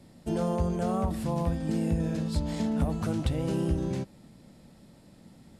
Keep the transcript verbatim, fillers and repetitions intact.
No, no, for years, I'll contain